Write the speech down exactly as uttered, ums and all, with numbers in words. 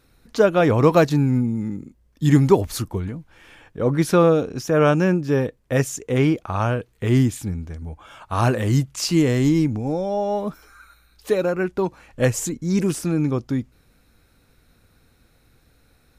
자가 여러 가지인 이름도 없을걸요. 여기서 세라는 이제 에스 에이 알 에이 쓰는데 뭐 알 에이치 에이 뭐 세라를 또 에스 이로 쓰는 것도 있고